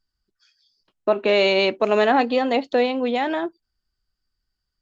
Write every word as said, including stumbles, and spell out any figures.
Porque por lo menos aquí donde estoy en Guyana,